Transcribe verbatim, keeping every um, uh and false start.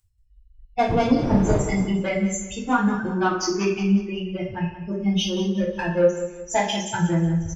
At many concerts and events, people are not allowed to bring anything that might potentially hurt others, such as umbrellas.